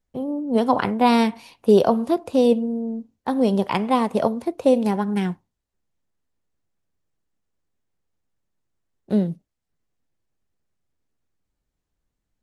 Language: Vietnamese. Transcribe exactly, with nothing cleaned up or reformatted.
ừ, Nguyễn Ngọc Ánh ra thì ông thích thêm à, Nguyễn Nhật Ánh ra thì ông thích thêm nhà văn nào? Ừ.